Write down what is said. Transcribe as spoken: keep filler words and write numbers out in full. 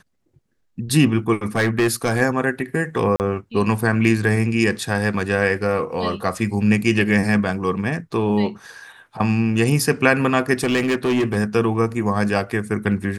जी बिल्कुल, five days का है हमारा टिकट, और जी। दोनों फैमिलीज रहेंगी, अच्छा है, मजा आएगा, और राइट। काफी घूमने की जगह है बैंगलोर में। तो राइट। हम यहीं से प्लान बना के चलेंगे तो ये बेहतर होगा कि वहां जाके फिर कंफ्यूजन